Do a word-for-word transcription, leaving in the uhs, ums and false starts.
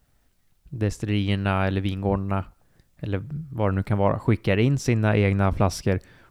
destillerierna eller vingårdarna eller vad det nu kan vara skickar in sina egna flaskor